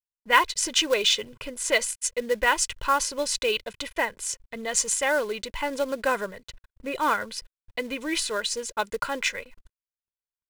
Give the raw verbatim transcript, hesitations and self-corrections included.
That situation consists in the best possible state of defense, and necessarily depends on the government, the arms, and the resources of the country.